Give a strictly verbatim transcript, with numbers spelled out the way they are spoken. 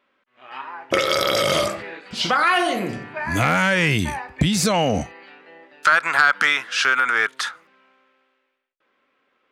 Schwein! Nein, Bison. Fat and happy, schönen Wirt.